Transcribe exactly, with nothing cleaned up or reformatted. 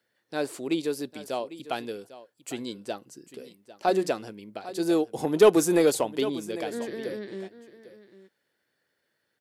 那福利就是比照一般的军营这样子，对，他就讲得很明白，就是我们就不是那个爽兵营的感觉，对。